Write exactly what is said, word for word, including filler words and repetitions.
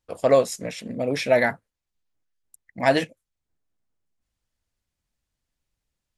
خلاص مش ملوش رجعة. محدش.